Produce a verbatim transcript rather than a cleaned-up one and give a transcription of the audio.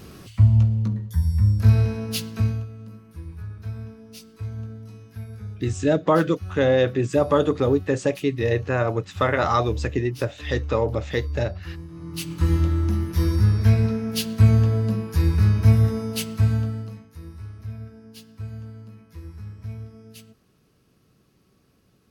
بالذات برضك بالذات برضك لو انت ساكن، يعني انت متفرق عنهم، ساكن انت في حته وهم في حته.